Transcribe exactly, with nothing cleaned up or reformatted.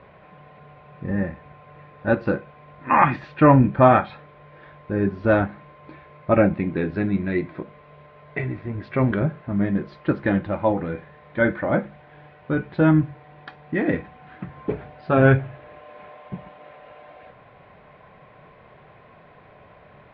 Yeah, that's a nice strong part. There's, uh, I don't think there's any need for anything stronger. I mean, it's just going to hold a GoPro, but um, yeah. So